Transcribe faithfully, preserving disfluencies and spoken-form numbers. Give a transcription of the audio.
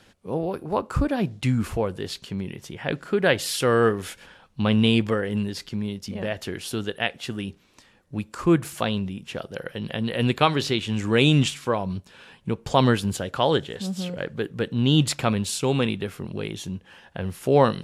well, what could I do for this community? How could I serve my neighbor in this community yeah. better, so that actually we could find each other? And and and the conversations ranged from, you know, plumbers and psychologists, mm-hmm. right? But but needs come in so many different ways and and forms.